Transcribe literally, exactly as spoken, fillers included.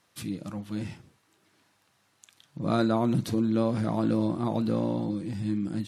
في أرضه ولعنة الله على أعدائهم أجمعين.